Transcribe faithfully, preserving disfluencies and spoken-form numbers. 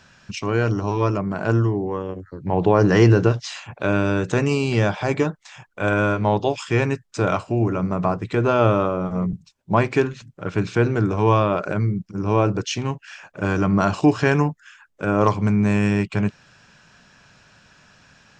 شوية اللي هو لما قال له آه، موضوع العيلة ده. آه تاني حاجة، آه موضوع خيانة أخوه لما بعد كده آه، مايكل في الفيلم اللي هو ام اللي هو الباتشينو، آه لما أخوه خانه، آه رغم إن كانت